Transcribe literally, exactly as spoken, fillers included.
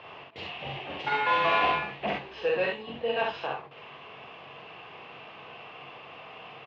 Severní terasa.